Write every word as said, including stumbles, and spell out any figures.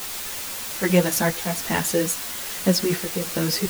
Forgive us our trespasses, as we forgive those who